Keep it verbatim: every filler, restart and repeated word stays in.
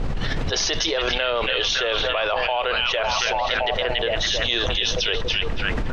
The city of Nome is served by the Horton-Jefferson Independent School District.